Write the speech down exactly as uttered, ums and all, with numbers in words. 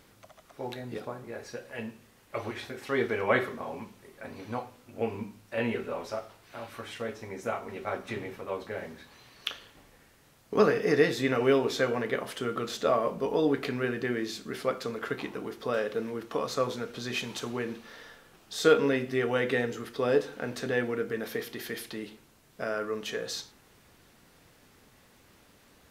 Four games yeah. played? Yes, and of which three have been away from home, and you've not won any of those. That, how frustrating is that when you've had Jimmy for those games? Well, it, it is. You know, we always say we want to get off to a good start, but all we can really do is reflect on the cricket that we've played, and we've put ourselves in a position to win certainly the away games we've played, and today would have been a fifty fifty uh, run chase.